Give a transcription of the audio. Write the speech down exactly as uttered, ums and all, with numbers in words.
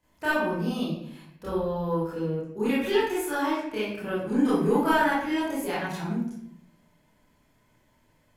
다 보니 또 그 오히려 필라테스 할 때 그런 운동 요가나 필라테스 약간 정